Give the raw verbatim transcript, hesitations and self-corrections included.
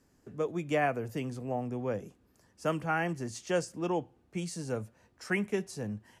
but we gather things along the way. Sometimes it's just little pieces of trinkets and,